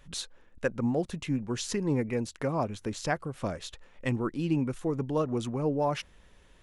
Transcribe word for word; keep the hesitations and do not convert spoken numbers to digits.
that the multitude were sinning against God as they sacrificed, and were eating before the blood was well washed.